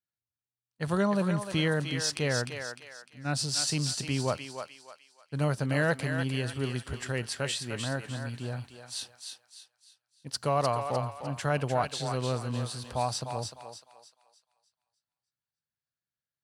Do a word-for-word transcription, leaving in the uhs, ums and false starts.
If we're going to live in fear and be scared, and that seems to be what the North American media has really portrayed, especially the American media. It's, it's god-awful. I tried to watch as little of the news as possible.